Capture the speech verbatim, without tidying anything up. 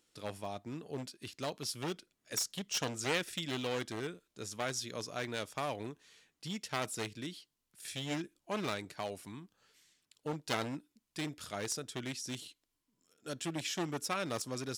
drauf warten. Und ich glaube, es wird, es gibt schon sehr viele Leute, das weiß ich aus eigener Erfahrung, die tatsächlich viel online kaufen und dann den Preis natürlich sich natürlich schön bezahlen lassen, weil sie das